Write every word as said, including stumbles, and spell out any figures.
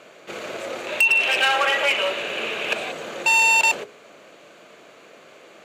cuarenta y dos.